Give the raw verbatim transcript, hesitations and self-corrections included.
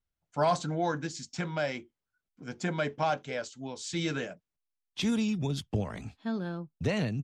For Austin Ward, this is Tim May with the Tim May Podcast. We'll see you then. Judy was boring. Hello. Then